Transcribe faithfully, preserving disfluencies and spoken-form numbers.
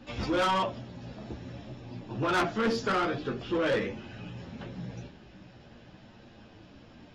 Well, when I first started to play,